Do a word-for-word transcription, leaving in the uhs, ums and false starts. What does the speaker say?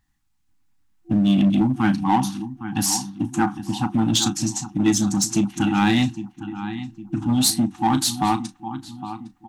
in die, in die Umwelt raus. Es, ich glaube, ich habe mal eine Statistik gelesen, dass die drei, die drei größten Kreuzfahrt, Kreuzfahrt